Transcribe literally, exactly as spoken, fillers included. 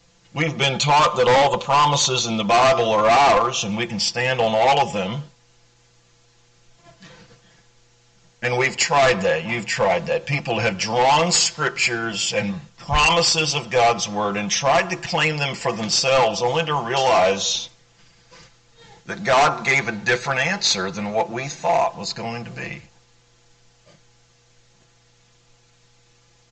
We've been taught that all the promises in the Bible are ours, and we can stand on all of them. And we've tried that. You've tried that. People have drawn scriptures and promises of God's word and tried to claim them for themselves, only to realize that God gave a different answer than what we thought was going to be.